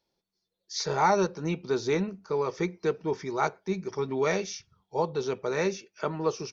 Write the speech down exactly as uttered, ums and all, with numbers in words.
S'ha de tenir present que l'efecte profilàctic redueix o desapareix amb la suspensió.